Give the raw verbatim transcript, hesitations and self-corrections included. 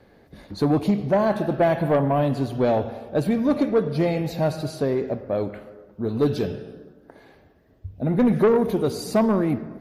So we'll keep that at the back of our minds as well as we look at what James has to say about religion. And I'm going to go to the summary